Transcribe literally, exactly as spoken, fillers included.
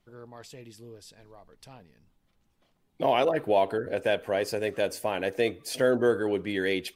Marcedes Lewis, and Robert Tonyan. No, I like Walker at that price. I think that's fine. I think Sternberger would be your H